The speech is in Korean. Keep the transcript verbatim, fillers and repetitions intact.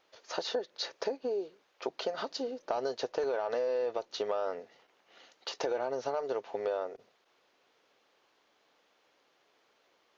사실 재택이 좋긴 하지. 나는 재택을 안 해봤지만 재택을 하는 사람들을 보면